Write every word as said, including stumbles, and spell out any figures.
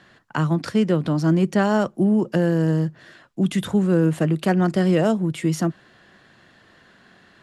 à rentrer dans, dans un état où, euh, où tu trouves euh, 'fin, le calme intérieur, où tu es simple.